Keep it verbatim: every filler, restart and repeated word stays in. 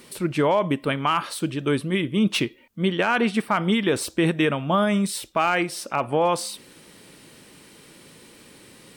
registro de óbito em março de dois mil e vinte, milhares de famílias perderam mães, pais, avós.